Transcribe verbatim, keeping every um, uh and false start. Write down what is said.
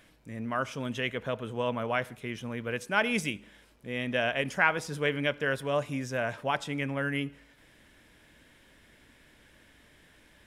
And Marshall and Jacob help as well, my wife occasionally, but it's not easy. And uh, and Travis is waving up there as well. He's uh, watching and learning.